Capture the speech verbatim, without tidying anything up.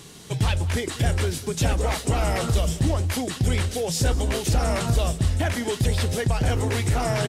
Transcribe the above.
A pipe of big peppers, but y'all rock rhymes. Uh, one, two, three, four, several times. Uh, heavy rotation played by every kind.